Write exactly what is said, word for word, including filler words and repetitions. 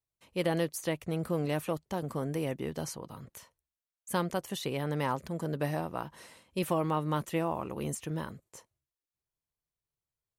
i den utsträckning Kungliga flottan kunde erbjuda sådant, samt att förse henne med allt hon kunde behöva i form av material och instrument.